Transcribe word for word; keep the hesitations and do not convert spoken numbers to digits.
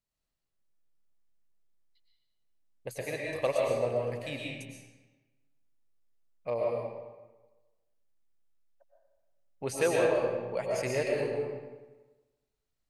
بس اكيد انت خرجت بره اكيد. اه. وصور واحداثيات وكله.